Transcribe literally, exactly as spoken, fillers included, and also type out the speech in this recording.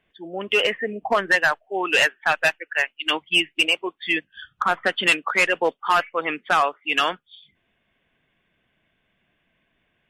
umuntu esimkhonze kakhulu as South Africa. You know, he's been able to carve such an incredible path for himself, you know.